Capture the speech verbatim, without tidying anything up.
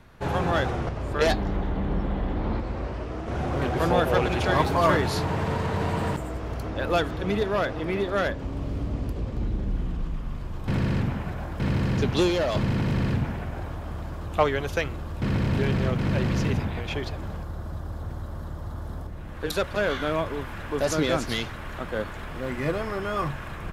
Turn right. First. Yeah. Turn right, front of the trees, the trees. Yeah, like, immediate right, immediate right. The blue arrow. Oh, you're in the thing. You're in your A B C thing, you're gonna shoot him. Who's that player with no, with, with that's no me, guns? That's me. Okay. Did I get him or no?